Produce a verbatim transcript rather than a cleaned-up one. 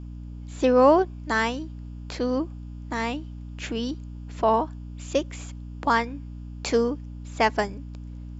zero nine two nine three four six one two seven